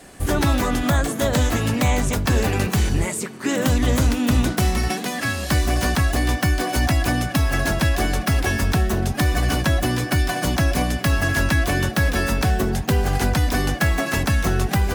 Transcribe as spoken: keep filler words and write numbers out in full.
Tamamın nazların nazik gülüm, nazik gülüm.